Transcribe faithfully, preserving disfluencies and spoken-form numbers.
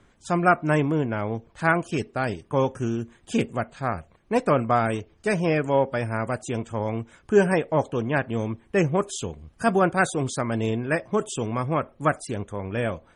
สําหรับในมื้อหนาวทางเขตใต้ก็คือเขตวัดธาตุในตอนบ่ายจะแห่วอไปหาวัดเชียงทองเพื่อให้ออกตนญาติโยมได้ฮดส่งขบวนพระสงฆ์สามเณรและฮดส่งมาฮอดวัดเชียงทองแล้ว